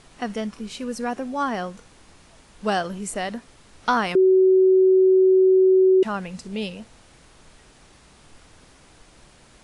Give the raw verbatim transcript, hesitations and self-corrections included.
Evidently she was rather wild. "Well," he said, "I am charming to me."